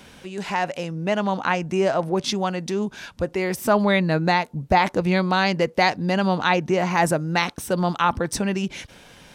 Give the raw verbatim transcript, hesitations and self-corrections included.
You have a minimum idea of what you want to do, but there's somewhere in the back of your mind that that minimum idea has a maximum opportunity.